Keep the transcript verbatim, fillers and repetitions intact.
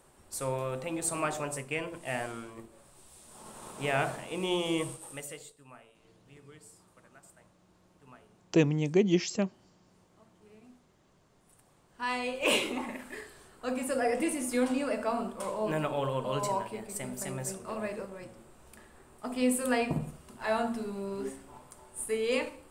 So thank you so much once again, and yeah, any message to my viewers for the last time? To my... Ты мне годишься. Okay. Hi. Okay, so like this is your new account or all? No, no, all, all, all oh, channel. Okay, yeah. okay, same, same as. All right, all right. Okay, so like I want to say